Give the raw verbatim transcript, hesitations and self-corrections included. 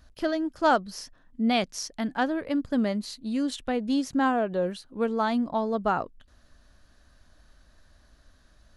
killing clubs, nets, and other implements used by these marauders were lying all about.